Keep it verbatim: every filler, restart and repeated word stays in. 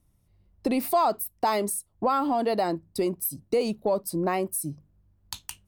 three fourths times one hundred twenty dey equal to ninety.